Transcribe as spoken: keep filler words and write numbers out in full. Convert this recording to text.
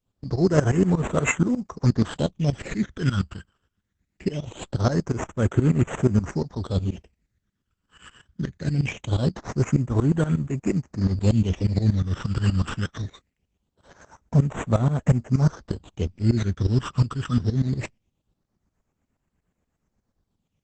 Bruder Remus erschlug und die Stadt massiv benannte. Der Streit des zwei Königssöhnen vorprogrammiert. Mit einem Streit zwischen Brüdern beginnt die Legende von Romulus und Remus wirklich. Und zwar entmachtet der böse Großonkel von Romulus